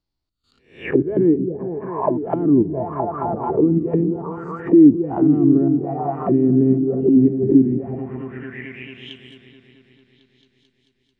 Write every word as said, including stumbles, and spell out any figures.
Ebere Arụ onye steeti Anambra na-eme ihe nkiri